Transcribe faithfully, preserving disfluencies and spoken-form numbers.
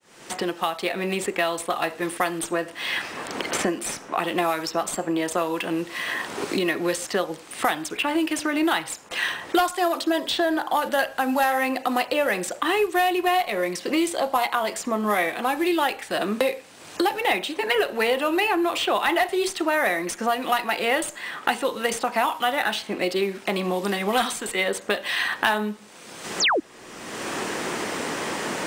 dinner party. I mean, these are girls that I've been friends with since, I don't know, I was about seven years old, and, you know, we're still friends, which I think is really nice. Last thing I want to mention are that I'm wearing are my earrings. I rarely wear earrings, but these are by Alex Monroe, and I really like them. So let me know, do you think they look weird on me? I'm not sure. I never used to wear earrings because I didn't like my ears. I thought that they stuck out, and I don't actually think they do any more than anyone else's ears, but um,